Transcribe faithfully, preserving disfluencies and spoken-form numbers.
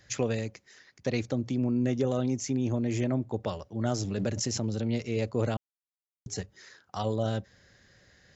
člověk, který v tom týmu nedělal nic jiného, než jenom kopal. U nás v Liberci samozřejmě i jako hrál, ale